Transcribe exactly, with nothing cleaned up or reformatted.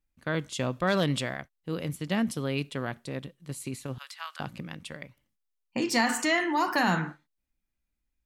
Joe Berlinger, who incidentally directed the Cecil Hotel documentary. Hey, Justin, welcome.